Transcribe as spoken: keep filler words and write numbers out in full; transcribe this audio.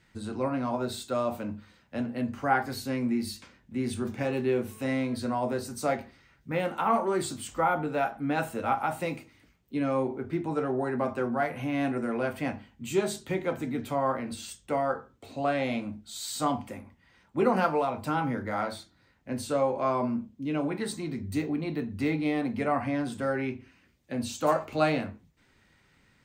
Is it learning all this stuff and and and practicing these these repetitive things and all this? It's like, man, I don't really subscribe to that method. I, I think, you know, people that are worried about their right hand or their left hand, just pick up the guitar and start playing something. We don't have a lot of time here, guys. And so, um, you know, we just need to di- we need to dig in and get our hands dirty and start playing.